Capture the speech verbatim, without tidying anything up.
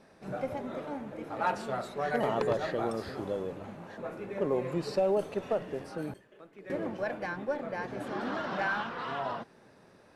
A Lazio è una squadra che... Ah, la faccia conosciuta quella. Quello l'ho vista da qualche parte. Non guardate, guardate, sono guardate.